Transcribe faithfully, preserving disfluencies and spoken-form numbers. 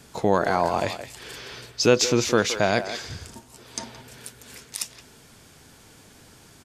Core Ally. So that's for the first pack.